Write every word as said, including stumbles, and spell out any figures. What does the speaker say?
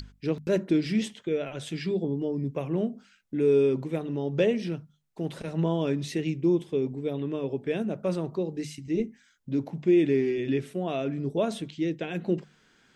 Je regrette juste qu'à ce jour, au moment où nous parlons, le gouvernement belge, contrairement à une série d'autres gouvernements européens, n'a pas encore décidé de couper les, les fonds à l'UNRWA, ce qui est incompréhensible